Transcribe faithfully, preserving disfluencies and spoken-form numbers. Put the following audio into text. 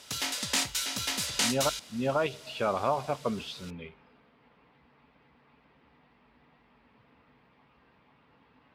Nniɣ-ak-d keṛheɣ taqemǧet-nni.